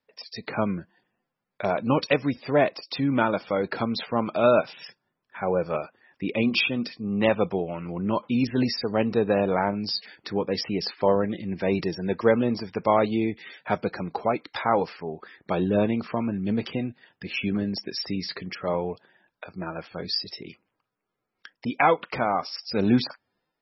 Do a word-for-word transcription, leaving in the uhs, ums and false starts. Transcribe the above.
to come. Uh, not every threat to Malifaux comes from Earth. However, the ancient Neverborn will not easily surrender their lands to what they see as foreign invaders, and the gremlins of the Bayou have become quite powerful by learning from and mimicking the humans that seized control of Malifaux City. The outcasts are loose